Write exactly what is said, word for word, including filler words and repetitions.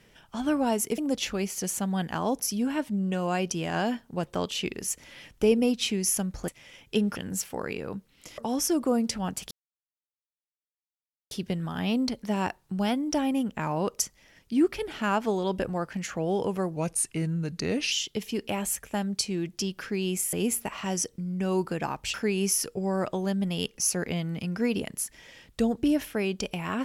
Otherwise, if the choice to someone else, you have no idea what they'll choose. They may choose some ingredients for you. You're also going to want to keep in mind that when dining out, you can have a little bit more control over what's in the dish if you ask them to decrease space that has no good option, decrease or eliminate certain ingredients. Don't be afraid to ask